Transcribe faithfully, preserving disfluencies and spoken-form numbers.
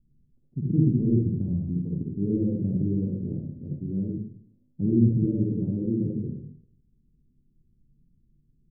Sí, puedes estar aquí, porque estuve perdido la, la final. Había una final de Copa América que